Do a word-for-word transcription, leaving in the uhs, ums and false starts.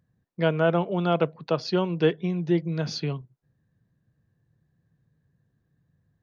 ganaron una reputación de indignación.